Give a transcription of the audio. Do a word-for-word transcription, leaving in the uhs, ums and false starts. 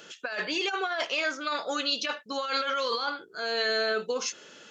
süper değil ama en azından oynayacak duvarları olan e, boş